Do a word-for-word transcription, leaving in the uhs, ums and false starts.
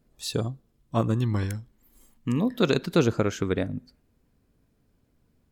Все. Она не моя. Ну, тоже, это тоже хороший вариант.